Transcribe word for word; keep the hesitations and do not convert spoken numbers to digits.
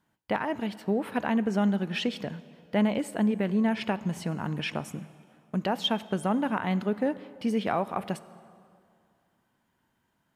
Der Albrechtshof hat eine besondere Geschichte, denn er ist an die Berliner Stadtmission angeschlossen. Und das schafft besondere Eindrücke, die sich auch auf das